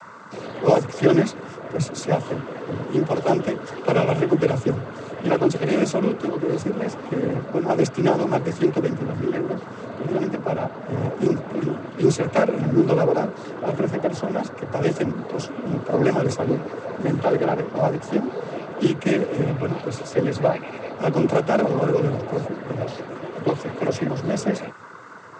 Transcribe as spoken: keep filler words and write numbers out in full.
o adicciones, pues se hace importante para la recuperación. Y la Consejería de Salud, tengo que decirles que bueno, ha destinado más de ciento veintidós mil euros precisamente para eh, in, in, insertar en el mundo laboral a trece personas que padecen pues, un problema de salud mental grave o adicción y que eh, bueno, pues, se les va a contratar a lo largo de los, de los, de los próximos meses.